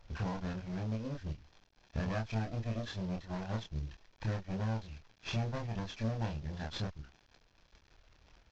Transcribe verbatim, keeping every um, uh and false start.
before entering in the evening, and after introducing me to her husband, Count Rinaldi, she invited us to remain and have supper.